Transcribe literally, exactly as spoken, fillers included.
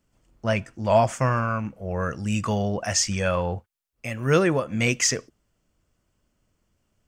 like law firm or legal S E O. And really what makes it